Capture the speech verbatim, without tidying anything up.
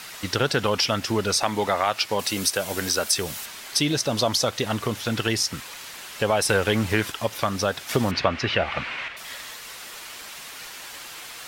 Die dritte Deutschlandtour des Hamburger Radsportteams der Organisation. Ziel ist am Samstag die Ankunft in Dresden. Der Weiße Ring hilft Opfern seit fünfundzwanzig Jahren.